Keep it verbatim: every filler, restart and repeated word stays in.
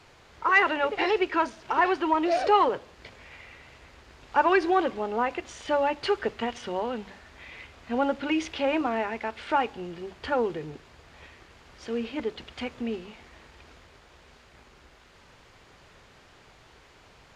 I ought to know, Penny, because I was the one who stole it. I've always wanted one like it, so I took it, that's all. And, and when the police came, I, I got frightened and told him. So he hid it to protect me.